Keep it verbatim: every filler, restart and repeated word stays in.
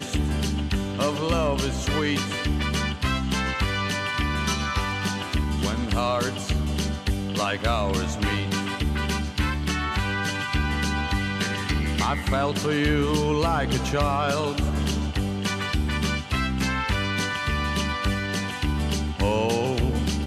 of love is sweet. When hearts like ours meet, I felt for you like a child. Oh,